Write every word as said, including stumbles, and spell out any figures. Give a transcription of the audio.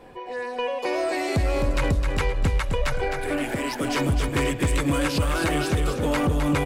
Ты не веришь, почему теперь переписки мои жаришь? Ты как бомба.